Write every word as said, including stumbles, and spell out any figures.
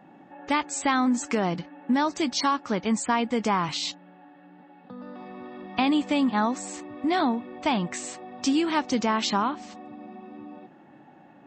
That sounds good. Melted chocolate inside the dash. Anything else? No, thanks. Do you have to dash off?